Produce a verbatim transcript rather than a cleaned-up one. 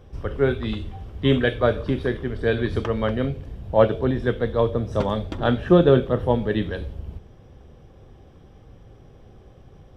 particularly the team led by the Chief Secretary, Mister L V Subramaniam, or the Police Lieutenant Gautam Sawang. I'm sure they will perform very well.